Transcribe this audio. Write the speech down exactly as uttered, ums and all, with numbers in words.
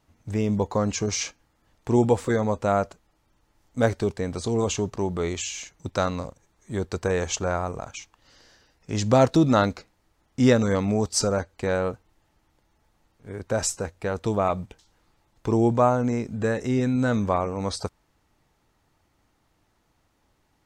vénbakancsos próba folyamatát, megtörtént az olvasópróba, és utána jött a teljes leállás. És bár tudnánk ilyen-olyan módszerekkel, tesztekkel tovább próbálni, de én nem vállalom azt a